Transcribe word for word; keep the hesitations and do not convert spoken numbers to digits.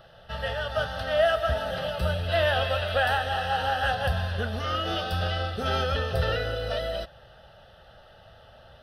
Never, never, never, never cry. Ooh, ooh.